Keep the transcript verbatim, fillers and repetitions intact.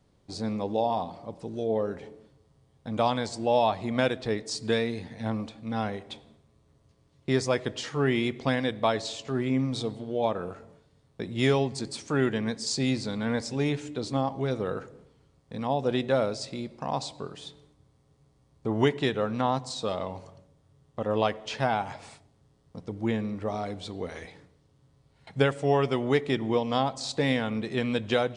in the law of the Lord, and on his law he meditates day and night. He is like a tree planted by streams of water that yields its fruit in its season, and its leaf does not wither. In all that he does, he prospers. The wicked are not so, but are like chaff that the wind drives away. Therefore, the wicked will not stand in the judgment.